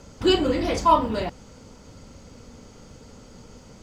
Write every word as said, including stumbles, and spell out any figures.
เพื่อนมึงไม่เคยชอบมึงเลย